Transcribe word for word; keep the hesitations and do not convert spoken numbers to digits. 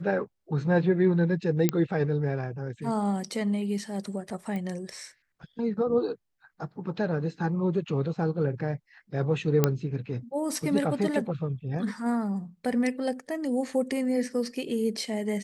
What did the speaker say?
है उस मैच में भी उन्होंने चेन्नई को ही फाइनल में हराया था वैसे। हाँ, चेन्नई के साथ हुआ था फाइनल्स। अच्छा इस बार वो, आपको पता है राजस्थान में वो जो चौदह साल का लड़का है वैभव सूर्यवंशी करके, वो उसके उसने मेरे को काफी तो अच्छा लग परफॉर्म किया है। हाँ, पर मेरे को लगता नहीं वो फोर्टीन इयर्स का उसकी एज शायद